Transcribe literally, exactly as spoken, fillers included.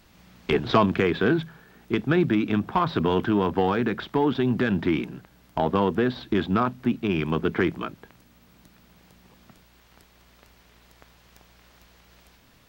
In some cases, it may be impossible to avoid exposing dentine, although this is not the aim of the treatment.